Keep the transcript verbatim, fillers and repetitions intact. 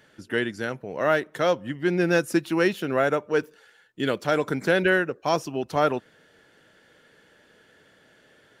It's a great example. All right, Cub, you've been in that situation, right? Up with, you know, title contender, the possible title